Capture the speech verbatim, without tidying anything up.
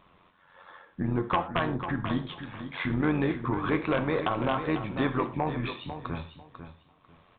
Une campagne publique fut menée pour réclamer un arrêt du développement du site.